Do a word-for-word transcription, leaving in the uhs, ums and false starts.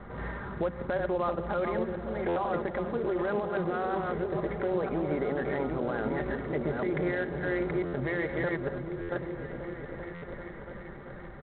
What's special about the podium? Well, it's a completely rimless design. It's extremely easy to interchange the lens. As you see here, it's very simple.